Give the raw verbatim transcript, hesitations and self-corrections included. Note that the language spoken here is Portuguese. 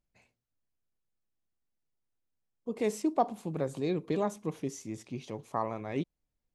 Porque se o Papa for brasileiro, pelas profecias que estão falando aí,